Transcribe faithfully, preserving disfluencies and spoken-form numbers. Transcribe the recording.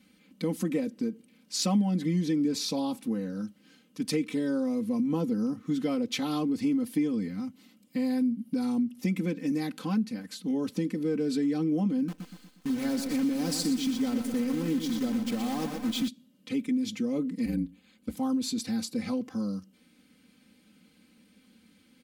Don't forget that someone's using this software to take care of a mother who's got a child with hemophilia, and um, think of it in that context. Or think of it as a young woman who has M S and she's got a family and she's got a job and she's taking this drug and the pharmacist has to help her.